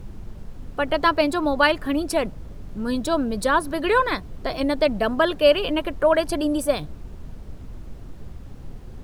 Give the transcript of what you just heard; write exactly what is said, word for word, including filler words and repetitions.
पट तां पंहिंजो मोबाइल खणी छॾ। मुंहिंजो मिजाज़ बिगड़ियो न त इन ते डंबल केरे इन खे टोड़े छॾींदीसैं।